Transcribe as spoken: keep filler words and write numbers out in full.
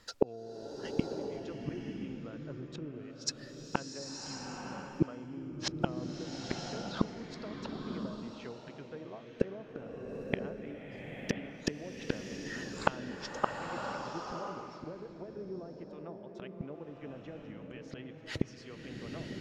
or even if you just live in England as a tourist, and then you may meet um, certain speakers who would start talking about these shows because they love they love them. Yeah, they they, they watch them, and I think it's, it's good to know this. Whether whether you like it or not, like nobody's gonna judge you. Obviously, if this is your thing or not.